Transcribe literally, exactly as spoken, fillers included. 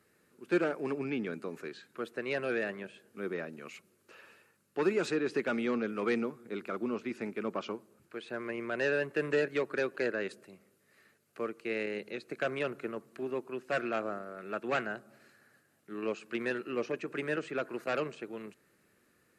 Usted era un, un niño entonces. Pues tenía nueve años. Nueve años. ¿Podría ser este camión el noveno, el que algunos dicen que no pasó? Pues a mi manera de entender yo creo que era este. Porque este camión que no pudo cruzar la, la aduana, los, primer, los ocho primeros sí la cruzaron según...